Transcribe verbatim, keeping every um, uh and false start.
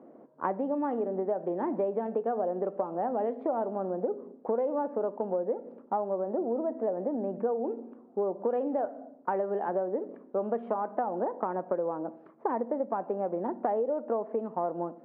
அதிகமாக இருந்தது அப்படின்னா ஜெய்ஜாண்டிக்காக வளர்ந்துருப்பாங்க. வளர்ச்சி ஹார்மோன் வந்து குறைவாக சுரக்கும் போது அவங்க வந்து உருவத்தில் வந்து மிகவும் குறைந்த அளவில், அதாவது ரொம்ப ஷார்ட்டாக அவங்க காணப்படுவாங்க. ஸோ அடுத்தது பார்த்தீங்க அப்படின்னா தைரோட்ரோபின் ஹார்மோன்.